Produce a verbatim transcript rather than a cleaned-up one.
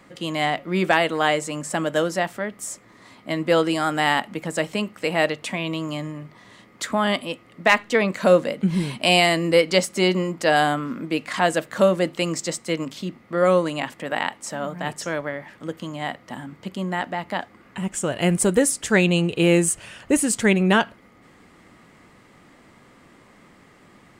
Looking at revitalizing some of those efforts and building on that, because I think they had a training in twenty back during COVID, mm-hmm. and it just didn't, um, because of COVID, things just didn't keep rolling after that. So right. that's where we're looking at um, picking that back up. Excellent. And so this training is, this is training not